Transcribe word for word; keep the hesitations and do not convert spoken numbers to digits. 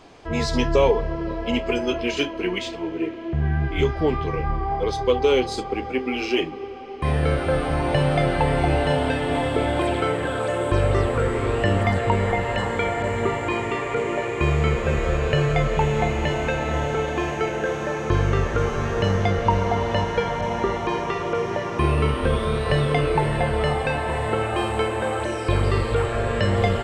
не из металла и не принадлежит привычному времени. Ее контуры распадаются при приближении.